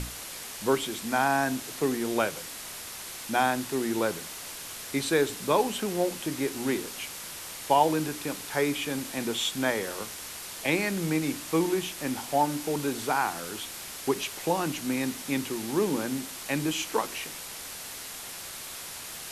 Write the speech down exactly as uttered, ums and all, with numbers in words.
verses nine through eleven. nine through eleven. He says, those who want to get rich fall into temptation and a snare, and many foolish and harmful desires, which plunge men into ruin and destruction.